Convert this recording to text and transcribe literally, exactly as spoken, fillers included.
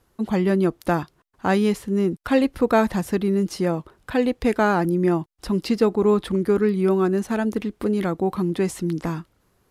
관련이 없다. 아이에스는 칼리프가 다스리는 지역, 칼리페가 아니며 정치적으로 종교를 이용하는 사람들일 뿐이라고 강조했습니다.